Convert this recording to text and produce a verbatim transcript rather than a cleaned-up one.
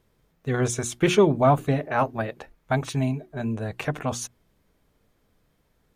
There is a special welfare outlet functioning in the capital city.